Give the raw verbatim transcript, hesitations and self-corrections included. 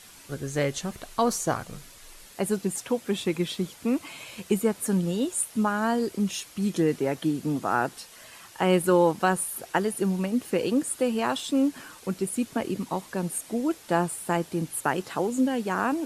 unsere Gesellschaft aussagen? Also dystopische Geschichten ist ja zunächst mal ein Spiegel der Gegenwart. Also was alles im Moment für Ängste herrschen. Und das sieht man eben auch ganz gut, dass seit den zweitausender Jahren